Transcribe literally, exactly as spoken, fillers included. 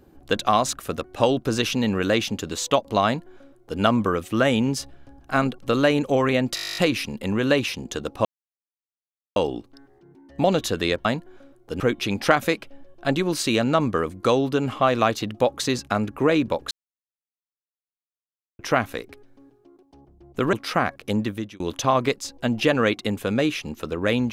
that ask for the pole position in relation to the stop line, the number of lanes, and the lane orientation in relation to the pole. Monitor the line, the approaching traffic, and you will see a number of golden highlighted boxes and grey boxes for traffic. The rail will track individual targets and generate information for the range